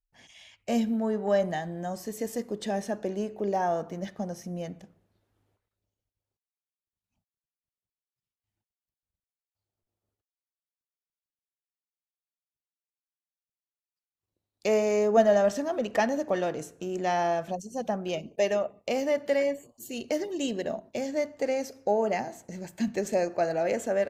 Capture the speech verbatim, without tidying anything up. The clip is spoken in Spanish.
Es muy buena. No sé si has escuchado esa película o tienes conocimiento. Eh, bueno, la versión americana es de colores y la francesa también, pero es de tres, sí, es de un libro, es de tres horas, es bastante, o sea, cuando la vayas a ver,